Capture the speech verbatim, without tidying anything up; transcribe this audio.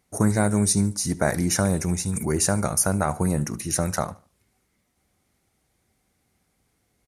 婚纱中心及百丽商业中心为香港三大婚宴主题商场。